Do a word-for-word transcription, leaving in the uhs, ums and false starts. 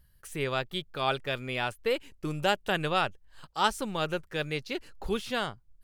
ग्राह्‌क सेवा गी काल करने आस्तै तुं'दा धन्नवाद। अस मदद करने च खुश आं।